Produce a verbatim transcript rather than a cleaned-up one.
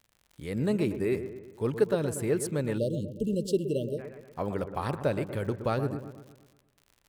என்னங்க இது, கொல்கத்தால சேல்ஸ்மென் எல்லாரும் இப்படி நச்சரிக்கறாங்க, அவங்கள பார்த்தாலே கடுப்பாகுது.